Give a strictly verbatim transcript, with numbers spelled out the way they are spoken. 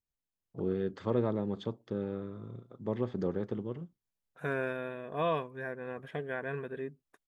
وتتفرج على ماتشات آه، بره في الدوريات اللي بره. اه آه، يعني انا بشجع ريال مدريد.